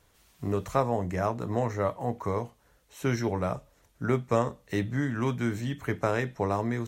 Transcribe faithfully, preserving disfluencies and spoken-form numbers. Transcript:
Notre avant-garde mangea encore, ce jour-là, le pain et but l'eau-de-vie préparée pour l'armée austriaque.